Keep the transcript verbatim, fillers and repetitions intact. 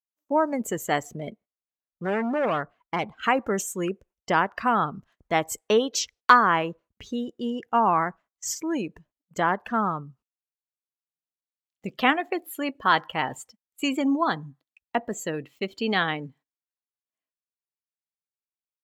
performance assessment. Learn more at hypersleep dot com. That's H I P E R sleep dot com. The Counterfeit Sleep Podcast, Season one, Episode fifty-nine.